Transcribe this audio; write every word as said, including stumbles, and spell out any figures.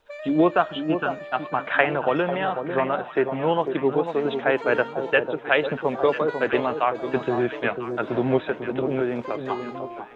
Die Ursache spielt dann erstmal keine Rolle mehr, sondern es zählt nur noch die Bewusstlosigkeit, weil das das letzte Zeichen vom Körper ist, bei dem man sagt, bitte hilf mir. Also du musst jetzt bitte unbedingt was machen.